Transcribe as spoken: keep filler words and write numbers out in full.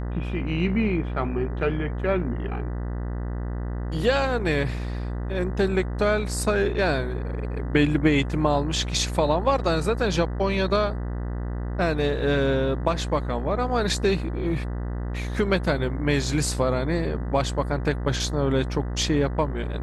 Kişi iyi bir insan mı? Entelektüel mi yani? Yani entelektüel say yani belli bir eğitimi almış kişi falan var da hani zaten Japonya'da yani e, başbakan var ama hani işte e, hükümet hani meclis var hani başbakan tek başına öyle çok bir şey yapamıyor yani.